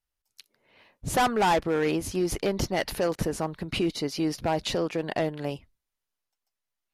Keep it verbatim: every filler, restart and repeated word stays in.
Some libraries use Internet filters on computers used by children only.